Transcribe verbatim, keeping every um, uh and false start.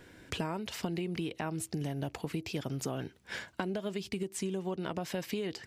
plant, von dem die ärmsten Länder profitieren sollen. Andere wichtige Ziele wurden aber verfehlt.